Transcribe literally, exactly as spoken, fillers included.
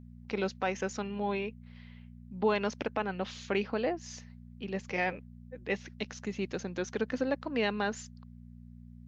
que los paisas son muy buenos preparando frijoles y les quedan es- exquisitos. Entonces creo que esa es la comida más